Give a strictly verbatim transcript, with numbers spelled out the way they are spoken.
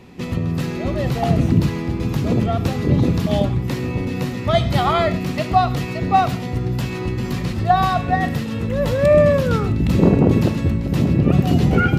Go, Mendes. Don't drop that fish. Oh. Fight niya hard. Zip up. Zip up. Good job, Ben. Woohoo!